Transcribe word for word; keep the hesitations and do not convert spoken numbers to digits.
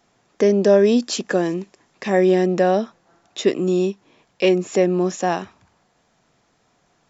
Tandoori Chicken Coriander Chutney and Samosa